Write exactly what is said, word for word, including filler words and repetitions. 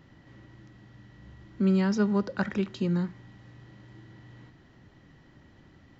меня зовут арлекино